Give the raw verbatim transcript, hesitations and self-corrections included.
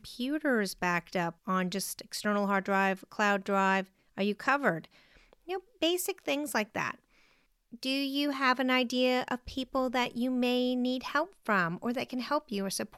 computer is backed up on just external hard drive, cloud drive? Are you covered? You know, basic things like that. Do you have an idea of people that you may need help from or that can help you or support